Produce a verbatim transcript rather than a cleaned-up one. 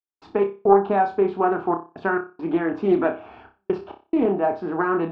space forecast, space weather forecast aren't guaranteed, but this K index is around a